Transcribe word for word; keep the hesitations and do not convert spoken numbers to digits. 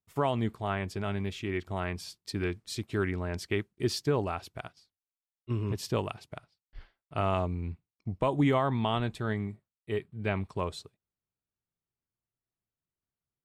for all new clients and uninitiated clients to the security landscape is still LastPass. Mm-hmm. It's still LastPass. Um, but we are monitoring it them closely.